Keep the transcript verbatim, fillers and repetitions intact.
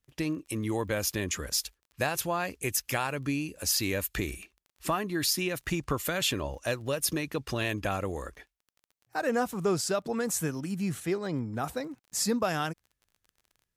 acting in your best interest. That's why it's gotta be a C F P. Find your C F P professional at lets make a plan dot org. Had enough of those supplements that leave you feeling nothing? Symbiotic